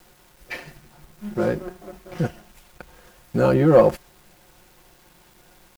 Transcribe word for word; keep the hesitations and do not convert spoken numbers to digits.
Right? Now you're all